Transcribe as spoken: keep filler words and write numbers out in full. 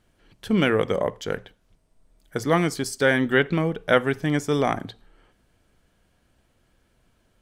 to mirror the object. As long as you stay in grid mode, everything is aligned.